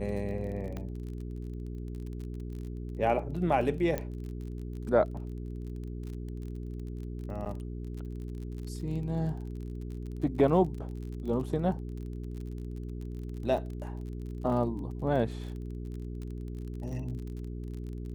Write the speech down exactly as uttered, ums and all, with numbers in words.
آه، هي على حدود مع ليبيا؟ لا اه سينا في الجنوب، جنوب سينا. لا الله ماشي. آه،